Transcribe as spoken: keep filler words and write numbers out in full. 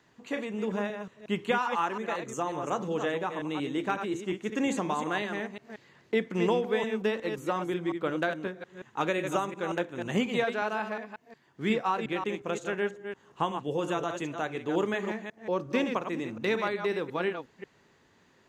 मुख्य बिंदु है कि क्या आर्मी का एग्जाम रद्द हो जाएगा। हमने ये लिखा कि इसकी कितनी संभावनाएं हैं। If know when the exam will be conduct, अगर एग्जाम कंडक्ट नहीं किया जा रहा है, वी आर गेटिंग फ्रस्ट्रेटेड, हम बहुत ज्यादा चिंता के दौर में हैं और दिन प्रतिदिन day by day the world